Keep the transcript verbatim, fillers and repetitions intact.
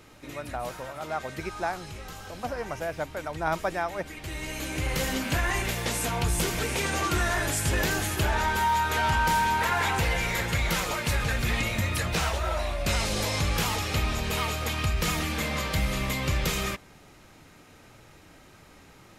Tingnan tao, so akala ko, dikit lang. So masaya, masaya. Siyempre, naunahan pa niya ako eh.